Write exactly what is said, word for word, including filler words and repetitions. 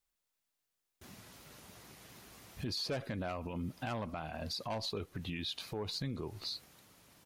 His second album, "Alibis", also produced four singles.